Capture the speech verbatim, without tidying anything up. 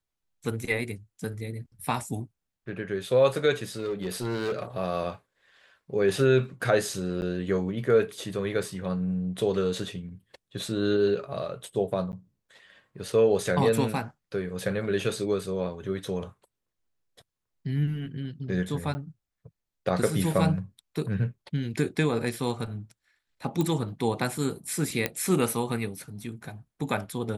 增加一点，增加一点发福。对对对，说到这个，其实也是呃，我也是开始有一个其中一个喜欢做的事情，就是呃做饭哦。有时候我想哦，念，做饭。对，我想念马来西亚食物的时候啊，我就会做了。嗯嗯嗯，对对对，做饭。可打个比方，是做饭对。嗯哼，嗯，对对我来说很，它步骤很多，但是吃起来吃的时候很有成就感，不管做的